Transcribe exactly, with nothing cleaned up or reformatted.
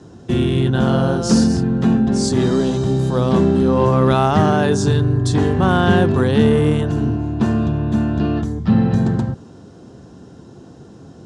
Venus, searing from your eyes into my brain.